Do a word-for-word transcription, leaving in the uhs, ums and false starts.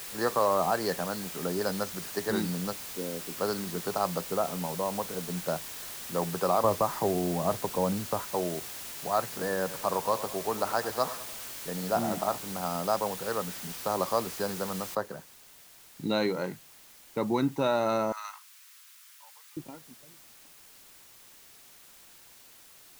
لياقة عالية كمان مش قليلة. الناس بتفتكر إن الناس في البادل مش بتتعب، بس لا الموضوع متعب. أنت لو بتلعبها صح وعارف القوانين صح و... وعارف آه، تحركاتك وكل حاجة صح، يعني لا أنت امم عارف إنها لعبة متعبة، مش مش سهلة خالص يعني زي ما الناس فاكرة. ايوه ايوه. طب وانت انت عارف التنس؟